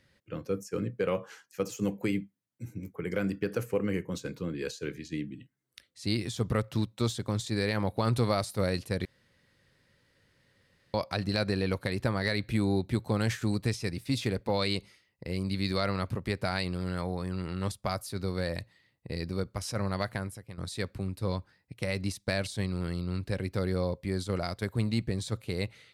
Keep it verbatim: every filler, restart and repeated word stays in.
prenotazioni, però di fatto sono quei, quelle grandi piattaforme che consentono di essere visibili. Sì, soprattutto se consideriamo quanto vasto è il territorio, al di là delle località magari più, più conosciute, sia difficile poi eh, individuare una proprietà in, un, o in uno spazio dove, eh, dove passare una vacanza che non sia appunto, che è disperso in un, in un territorio più isolato. E quindi penso che